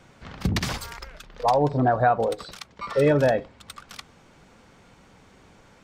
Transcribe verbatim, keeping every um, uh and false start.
Loads of them out here, boys. All day.